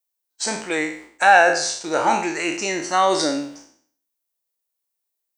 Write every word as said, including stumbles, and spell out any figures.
simply adds to the one hundred eighteen thousand